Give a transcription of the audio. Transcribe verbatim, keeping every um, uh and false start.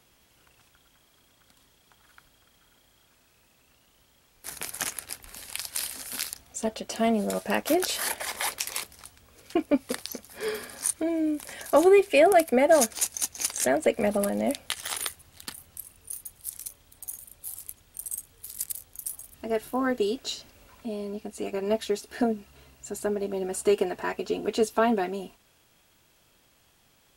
Such a tiny little package. mm. Oh, they feel like metal. Sounds like metal in there. I got four of each, and you can see I got an extra spoon, so somebody made a mistake in the packaging, which is fine by me.